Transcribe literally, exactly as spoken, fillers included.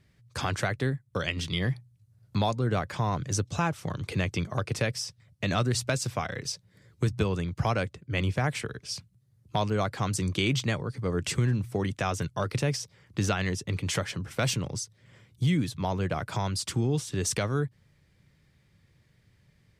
contractor, or engineer? Modlar dot com is a platform connecting architects and other specifiers with building product manufacturers. Modlar dot com's engaged network of over two hundred forty thousand architects, designers, and construction professionals use Modlar dot com's tools to discover,